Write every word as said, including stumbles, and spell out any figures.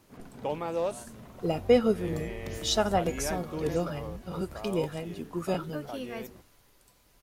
La paix revenue, Charles-Alexandre de Lorraine reprit les rênes du gouvernement.